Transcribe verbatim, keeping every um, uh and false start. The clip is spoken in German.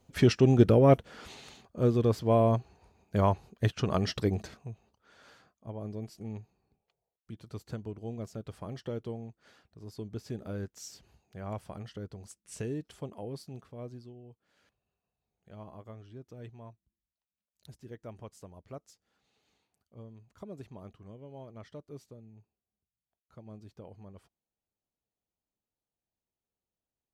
vier Stunden gedauert. Also das war ja echt schon anstrengend. Aber ansonsten bietet das Tempodrom ganz nette Veranstaltungen. Das ist so ein bisschen als ja, Veranstaltungszelt von außen quasi so ja, arrangiert, sag ich mal. Ist direkt am Potsdamer Platz. Ähm, kann man sich mal antun. Ne? Wenn man in der Stadt ist, dann kann man sich da auch mal eine